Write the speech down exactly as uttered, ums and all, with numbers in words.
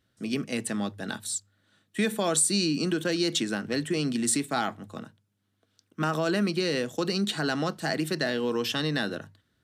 میگیم اعتماد به نفس. توی فارسی این دوتا یه چیزن ولی توی انگلیسی فرق میکنن. مقاله میگه خود این کلمات تعریف دقیق و روشنی ندارن.